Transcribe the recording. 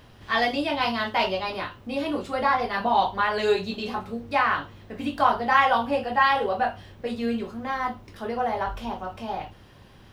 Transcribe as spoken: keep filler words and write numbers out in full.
อะไรนี่ยังไงงานแต่งยังไงเนี่ยนี่ให้หนูช่วยได้เลยนะบอกมาเลยยินดีทำทุกอย่างเป็นพิธีกรก็ได้ร้องเพลงก็ได้หรือว่าแบบไปยืนอยู่ข้างหน้าเขาเรียกว่าอะไรรับแขกรับแขก